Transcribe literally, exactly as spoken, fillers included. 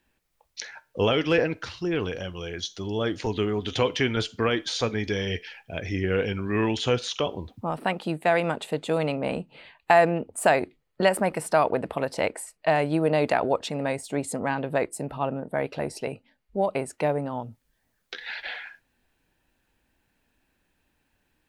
Loudly and clearly, Emily. It's delightful to be able to talk to you on this bright, sunny day uh, here in rural South Scotland. Well, thank you very much for joining me. Um, so let's make a start with the politics. Uh, you were no doubt watching the most recent round of votes in Parliament very closely. What is going on?